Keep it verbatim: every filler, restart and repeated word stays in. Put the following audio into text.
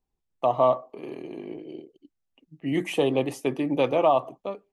Daha, eee, büyük şeyler istediğinde de rahatlıkla